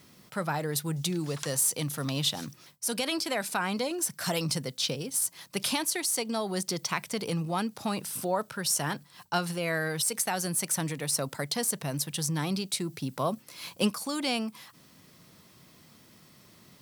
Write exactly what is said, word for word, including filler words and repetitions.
providers would do with this information. So getting to their findings, cutting to the chase, the cancer signal was detected in one point four percent of their six thousand six hundred or so participants, which was ninety-two people, including